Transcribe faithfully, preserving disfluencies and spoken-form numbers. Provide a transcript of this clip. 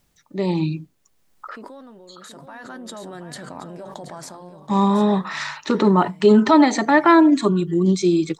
네. 그거는 모르겠어요. 빨간 점은 제가 안 겪어봐서. 아, 저도 막 네. 인터넷에 빨간 점이 뭔지 이제